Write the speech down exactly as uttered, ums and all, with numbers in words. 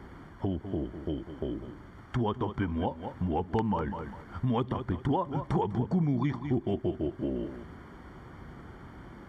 Oh, oh, oh, oh. Toi taper moi, moi pas mal. Moi taper toi, toi beaucoup mourir. Oh, oh, oh, oh, oh.